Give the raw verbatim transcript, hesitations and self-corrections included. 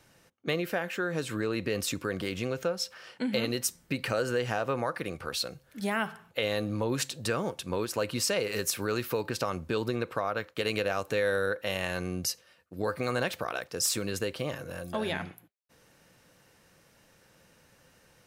manufacturer has really been super engaging with us. Mm-hmm. And it's because they have a marketing person. Yeah. And most don't. Most, like you say, it's really focused on building the product, getting it out there, and working on the next product as soon as they can. And, oh, yeah. And